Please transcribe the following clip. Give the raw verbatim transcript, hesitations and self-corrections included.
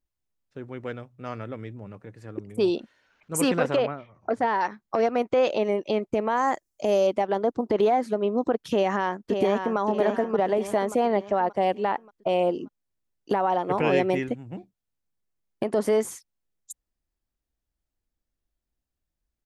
Soy muy bueno. No, no es lo mismo, no creo que sea lo mismo. Sí, No, sí, porque las porque, armas, o sea, obviamente en el en tema eh, de hablando de puntería es lo mismo porque, ajá, tú tienes que más o menos calcular la distancia en la que va a caer la, el- la bala, el ¿no? proyectil. Obviamente. Ujú. Entonces,